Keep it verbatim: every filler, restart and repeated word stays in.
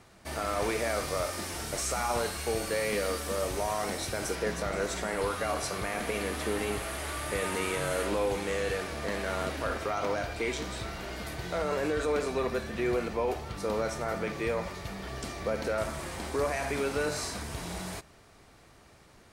Uh, we have uh, a solid full day of uh, long, extensive hits on this, trying to work out some mapping and tuning in the uh, low, mid, and, and uh, part throttle applications. Um, and there's always a little bit to do in the boat, so that's not a big deal. But uh, real happy with this.